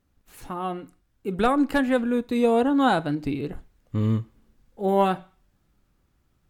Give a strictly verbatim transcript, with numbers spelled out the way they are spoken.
fan, ibland kanske jag vill ut och göra några äventyr. Mm. Och